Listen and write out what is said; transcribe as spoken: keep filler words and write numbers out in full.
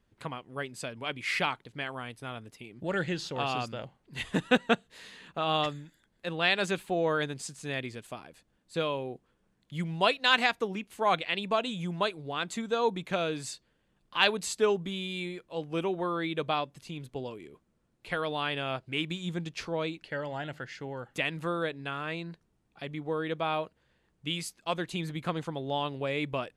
come out right and said, well, I'd be shocked if Matt Ryan's not on the team. What are his sources, um, though? um, Atlanta's at four, and then Cincinnati's at five. So you might not have to leapfrog anybody. You might want to, though, because I would still be a little worried about the teams below you. Carolina, maybe even Detroit. Carolina for sure. Denver at nine, I'd be worried about. These other teams would be coming from a long way, but